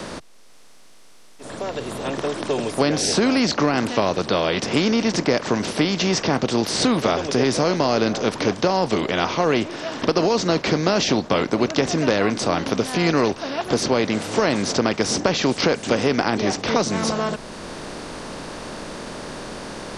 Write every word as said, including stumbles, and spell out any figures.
When Suli's grandfather died, he needed to get from Fiji's capital Suva to his home island of Kadavu in a hurry, but there was no commercial boat that would get him there in time for the funeral, persuading friends to make a special trip for him and his cousins.